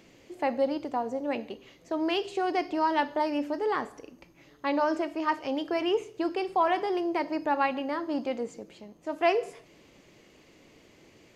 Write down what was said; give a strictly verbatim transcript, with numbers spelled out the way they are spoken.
February two thousand twenty. So make sure that you all apply before the last date. And also if you have any queries, you can follow the link that we provide in our video description. So friends,